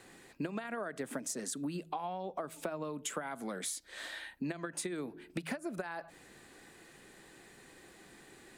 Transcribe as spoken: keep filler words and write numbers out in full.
No matter our differences, we all are fellow travelers. Number two, because of that,